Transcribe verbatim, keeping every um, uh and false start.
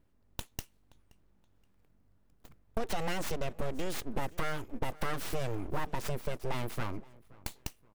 Put a Nancy they produce better, better film where person fit learn from.